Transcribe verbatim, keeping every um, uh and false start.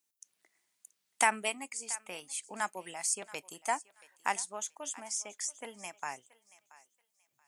També n'existeix una població petita als boscos més secs del Nepal.